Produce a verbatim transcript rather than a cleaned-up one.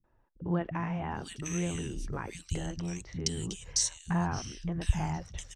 what I have really like dug into um, in the past